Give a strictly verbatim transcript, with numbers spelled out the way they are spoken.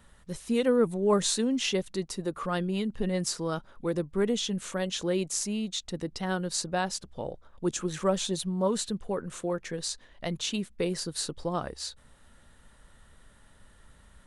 The theater of war soon shifted to the Crimean Peninsula, where the British and French laid siege to the town of Sebastopol, which was Russia's most important fortress and chief base of supplies.